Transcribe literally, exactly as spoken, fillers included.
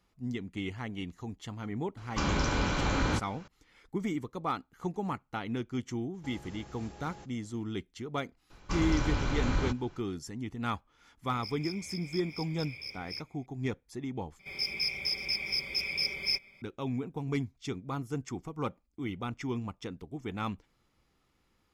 nhiệm kỳ hai nghìn không trăm hai mươi mốt đến hai nghìn không trăm hai mươi sáu. Quý vị và các bạn không có mặt tại nơi cư trú vì phải đi công tác, đi du lịch, chữa bệnh, thì việc thực hiện quyền bầu cử sẽ như thế nào? Và với những sinh viên công nhân tại các khu công nghiệp sẽ đi bỏ được ông Nguyễn Quang Minh, trưởng ban Dân chủ pháp luật, Ủy ban Trung ương Mặt trận Tổ quốc Việt Nam